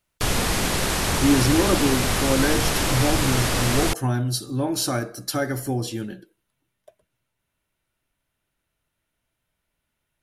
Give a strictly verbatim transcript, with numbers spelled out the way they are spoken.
He is notable for alleged involvement in war crimes alongside the Tiger Force unit.